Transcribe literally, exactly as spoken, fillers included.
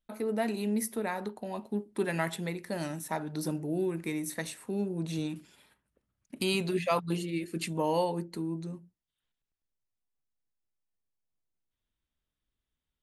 aquilo dali misturado com a cultura norte-americana, sabe? Dos hambúrgueres, fast food e dos jogos de futebol e tudo.